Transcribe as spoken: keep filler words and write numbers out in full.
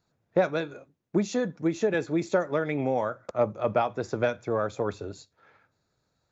Yeah, but we should, we should, as we start learning more ab- about this event through our sources,